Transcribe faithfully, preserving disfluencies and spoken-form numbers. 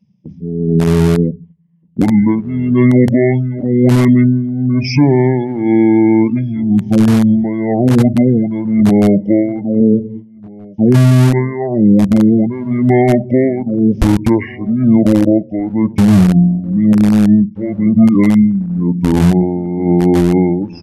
والذين يظاهرون من نسائهم ثم يعودون لما قالوا ثم يعودون لما قالوا فتحرير رقبة من قبل أن يتماسوا